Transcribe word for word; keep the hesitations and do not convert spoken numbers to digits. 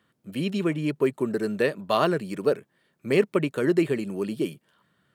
வீதி வழியே போய்க் கொண்டிருந்த பாலர் இருவர் மேற்படி கழுதைகளின் ஒலியை